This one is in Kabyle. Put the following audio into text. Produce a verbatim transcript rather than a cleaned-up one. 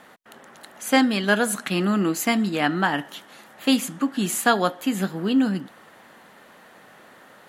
Sami Lreẓqi-inu n Usamiya Mark Facebook yessawaḍ tizeɣwin uhegga.